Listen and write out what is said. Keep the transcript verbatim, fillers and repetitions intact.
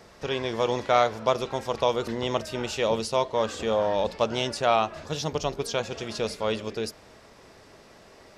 W trójnych warunkach, bardzo komfortowych, nie martwimy się o wysokość, o odpadnięcia, chociaż na początku trzeba się oczywiście oswoić, bo to jest